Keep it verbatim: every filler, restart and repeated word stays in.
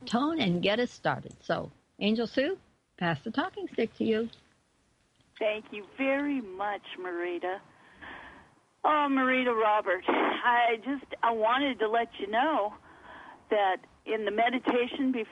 tone and get us started. So, Angel Sue, pass the talking stick to you. Thank you very much, Marita. Oh, Marita Robert, I just I wanted to let you know that in the meditation